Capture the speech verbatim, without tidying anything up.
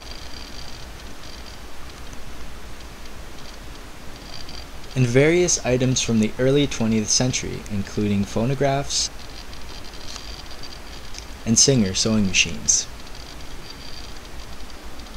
And various items from the early twentieth century, including phonographs and Singer sewing machines.